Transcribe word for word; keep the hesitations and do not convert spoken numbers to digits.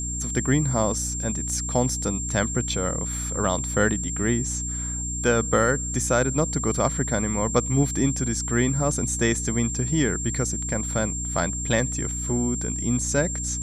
of the greenhouse and its constant temperature of around thirty degrees, the bird decided not to go to Africa anymore, but moved into this greenhouse and stays the winter here because it can find, find plenty of food and insects.